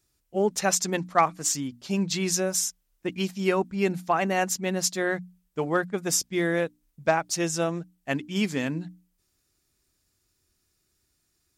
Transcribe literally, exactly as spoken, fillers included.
Old Testament prophecy, King Jesus, the Ethiopian finance minister, the work of the Spirit, baptism, and even